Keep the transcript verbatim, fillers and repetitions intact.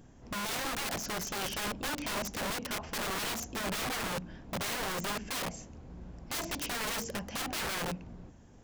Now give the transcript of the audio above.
The Member Association intends to make up for the loss in revenue by losing fans, as the changes are temporary.